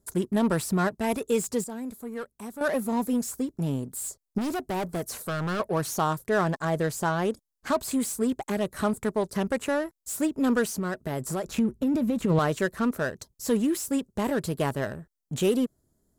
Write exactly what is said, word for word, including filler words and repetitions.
Sleep Number Smart Bed is designed for your ever-evolving sleep needs. Need a bed that's firmer or softer on either side? Helps you sleep at a comfortable temperature? Sleep Number Smart Beds let you individualize your comfort, so you sleep better together. J D